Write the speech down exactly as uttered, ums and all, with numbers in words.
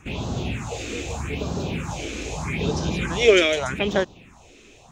呢個又係難心水。